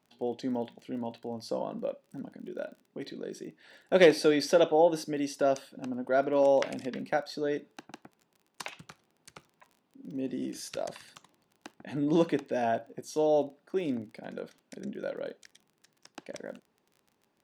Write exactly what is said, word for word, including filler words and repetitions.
multiple, two multiple, three multiple, and so on, but I'm not going to do that. Way too lazy. Okay, so you set up all this MIDI stuff. I'm going to grab it all and hit encapsulate. MIDI stuff. And look at that. It's all clean, kind of. I didn't do that right. Okay, I grab it.